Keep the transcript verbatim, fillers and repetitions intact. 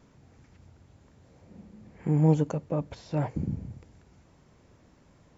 музыка попса